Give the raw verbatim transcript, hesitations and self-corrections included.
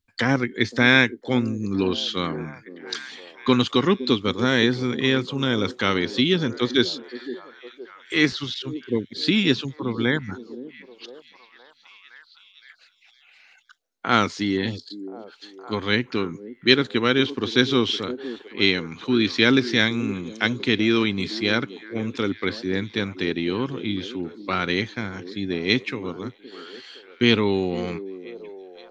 car está con los, am, con los corruptos, ¿verdad? Es ella es una de las cabecillas, entonces eso es un pro sí, es un problema. Así es, correcto. Vieras que varios procesos, ah, em, judiciales se han han querido iniciar contra el presidente anterior y su pareja, así de hecho, ¿verdad? Pero